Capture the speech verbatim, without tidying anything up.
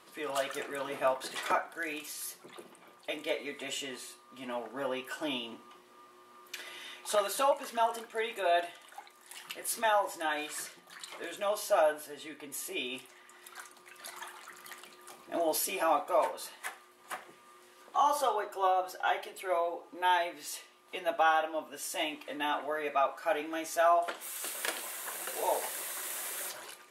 feel like it really helps to cut grease and get your dishes, you know, really clean. So the soap is melting pretty good. It smells nice. There's no suds, as you can see. And we'll see how it goes. Also with gloves, I can throw knives in the bottom of the sink and not worry about cutting myself. Whoa.